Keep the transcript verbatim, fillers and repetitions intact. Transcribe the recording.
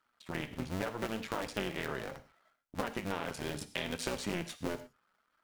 street who's never been in tri-state area recognizes and associates with